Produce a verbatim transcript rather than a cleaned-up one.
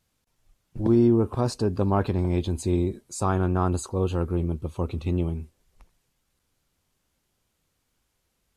We requested the marketing agency sign a non-disclosure agreement before continuing.